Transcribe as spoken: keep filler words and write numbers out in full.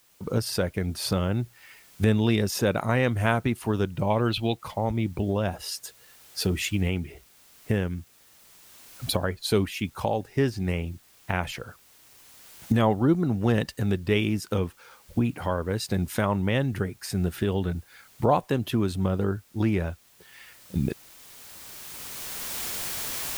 a second son. Then Leah said, I am happy, for the daughters will call me blessed. So she named him, I'm sorry, so she called his name Asher. Now Reuben went in the days of wheat harvest and found mandrakes in the field and brought them to his mother Leah. And